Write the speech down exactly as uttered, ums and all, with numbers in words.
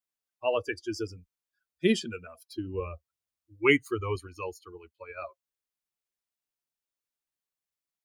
politics just isn't patient enough to uh, wait for those results to really play out.